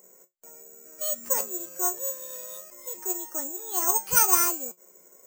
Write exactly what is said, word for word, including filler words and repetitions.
Iconi, iconi, iconi, iconi é o caralho.